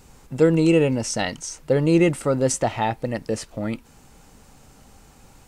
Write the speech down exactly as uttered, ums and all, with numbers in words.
they're needed in a sense. They're needed for this to happen at this point.